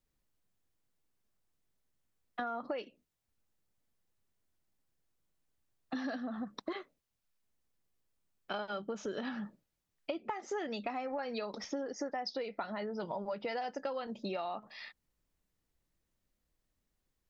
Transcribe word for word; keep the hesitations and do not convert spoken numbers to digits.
呃，会。呃，不是。诶，但是你刚才问有是是在睡房还是什么？我觉得这个问题哦，